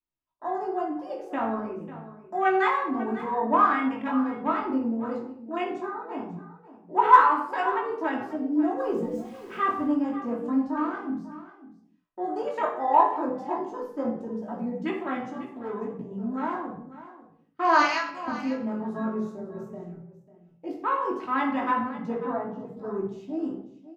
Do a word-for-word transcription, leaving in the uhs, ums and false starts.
Only when deaccelerating, or a loud noise or a whine becoming a grinding noise when turning. Wow, so many types of noises happening at different times. Well, these are all potential symptoms of your differential fluid being low. Hi, I'm Nancy at Neville's Auto Service Center. It's probably time to have your differential fluid changed.